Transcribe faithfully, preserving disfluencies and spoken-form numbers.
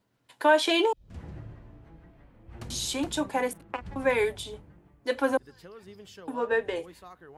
Que eu achei ele... Gente, eu quero esse verde. Depois eu vou beber.